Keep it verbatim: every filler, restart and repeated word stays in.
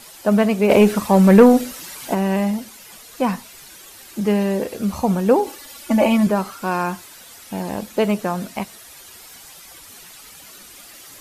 Dan ben ik weer even gewoon Malou. Uh, ja, de, gewoon Malou. En de ene dag uh, uh, ben ik dan echt